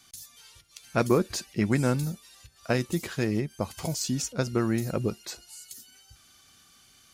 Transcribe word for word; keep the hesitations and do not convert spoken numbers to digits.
Abbott et Winnan a été créé par Francis Asbury Abbott.